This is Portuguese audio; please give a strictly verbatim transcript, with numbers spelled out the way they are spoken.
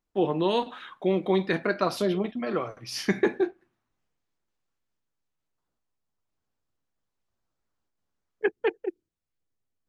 pornô com, com interpretações muito melhores.